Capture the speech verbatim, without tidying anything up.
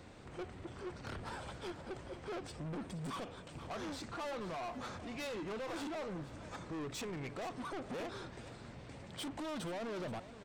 존나 웃긴다. 아니 시카야 누나, 이게 여자가 싫어하는 그 취미입니까? 네? 축구 좋아하는 여자 마,